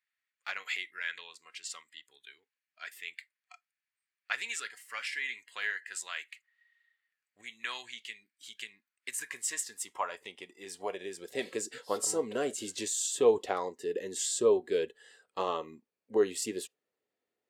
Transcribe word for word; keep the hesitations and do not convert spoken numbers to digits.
I don't hate Randall as much as some people do. I think, I think he's like a frustrating player because like we know he can, he can. It's the consistency part. I think it is what it is with him because on some nights he's just so talented and so good. Um, where you see this